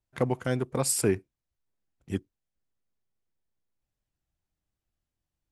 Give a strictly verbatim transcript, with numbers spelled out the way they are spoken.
acabou caindo pra C. E